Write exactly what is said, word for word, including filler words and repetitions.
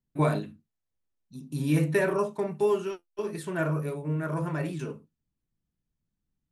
¿Cuál? Y, y este arroz con pollo es un arroz, un arroz amarillo.